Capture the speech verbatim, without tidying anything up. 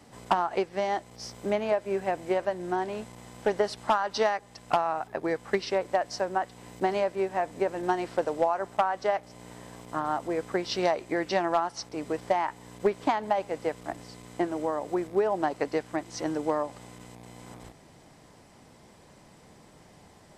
uh, events. Many of you have given money for this project. Uh, we appreciate that so much. Many of you have given money for the water project. Uh, we appreciate your generosity with that. We can make a difference in the world. We will make a difference in the world.